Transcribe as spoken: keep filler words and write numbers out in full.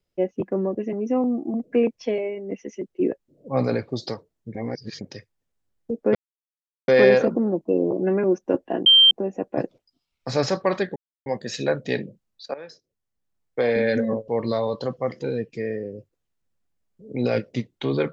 Y así como que se me hizo un, un cliché en ese sentido. Ándale, justo, ya más decente. Y por, por eso Pero, como que no me gustó tanto esa parte. o sea, esa parte como, como que sí la entiendo, ¿sabes? Ujú. Pero por la otra parte de que la actitud del